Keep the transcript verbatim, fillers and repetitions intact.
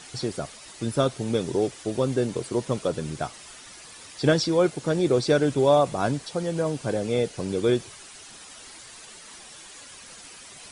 사실상 군사동맹으로 복원된 것으로 평가됩니다. 지난 시월 북한이 러시아를 도와 만 천여 명 가량의 병력을